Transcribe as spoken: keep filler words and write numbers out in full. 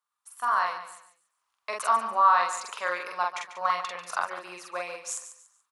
Besides, it's unwise to carry electric lanterns under these waves.